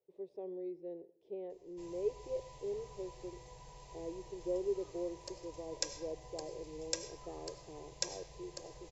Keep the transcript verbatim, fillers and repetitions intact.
for some reason can't make it in person, uh, you can go to the Board of Supervisors website and learn about uh, how to practice